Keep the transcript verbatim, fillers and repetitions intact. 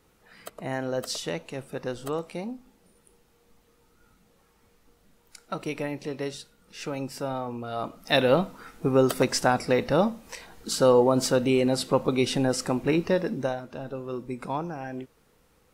and let's check if it is working. Okay, currently it is showing some uh, error. We will fix that later. So once the D N S propagation is completed, that error will be gone and